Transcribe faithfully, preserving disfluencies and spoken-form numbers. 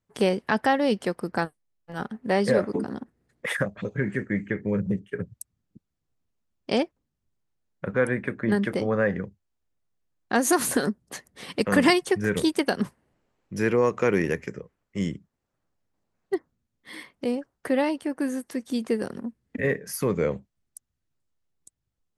け、明るい曲かな？大いや、ほい丈夫かな？や、明るい曲一曲もないけど。え明るい曲一曲なんて？もないよ。あ、そうなの？え、うん、暗い曲ゼロ。聴いてたの？ゼロ明るいだけど、いい。え、暗い曲ずっと聴いてたの？え、そうだよ。